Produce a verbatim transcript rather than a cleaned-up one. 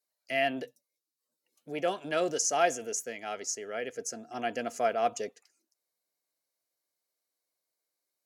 And we don't know the size of this thing, obviously, right? If it's an unidentified object.